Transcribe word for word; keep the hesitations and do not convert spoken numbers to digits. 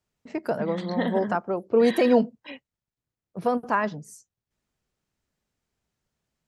Ficando, agora vamos voltar para o item um. Vantagens.